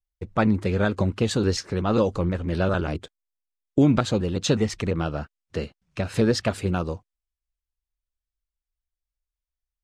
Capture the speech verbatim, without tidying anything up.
Pan integral con queso descremado o con mermelada light. Un vaso de leche descremada, té, café descafeinado.